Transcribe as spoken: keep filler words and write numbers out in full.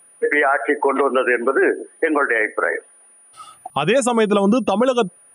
ஆட்சி கொண்டு வந்தது என்பது எங்களுடைய அபிப்பிராயம். அதே சமயத்துல வந்து தமிழக